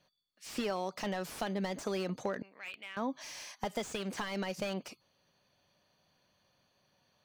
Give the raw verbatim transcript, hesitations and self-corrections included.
feel kind of fundamentally important right now. At the same time, I think